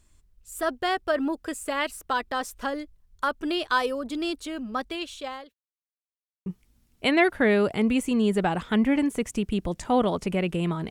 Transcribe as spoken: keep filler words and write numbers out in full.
सब्भै प्रमुख सैर सपाटा स्थल अपने आयोजनें च मते शैल In their crew, N B C needs about one hundred sixty people total to get a game on